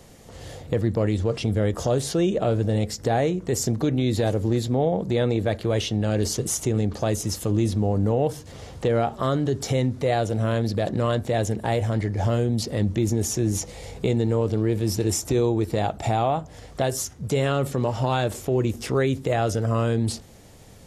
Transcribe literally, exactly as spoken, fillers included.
Everybody's watching very closely over the next day. There's some good news out of Lismore. The only evacuation notice that's still in place is for Lismore North. There are under ten thousand homes, about nine thousand eight hundred homes and businesses in the Northern Rivers that are still without power. That's down from a high of forty-three thousand homes